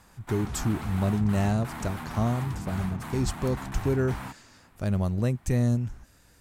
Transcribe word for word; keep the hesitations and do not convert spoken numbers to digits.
Go to money nav dot com. Find him on Facebook, Twitter. Find him on LinkedIn.